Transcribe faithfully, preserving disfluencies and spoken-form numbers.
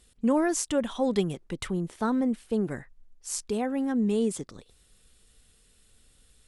Nora stood holding it between thumb and finger, staring amazedly.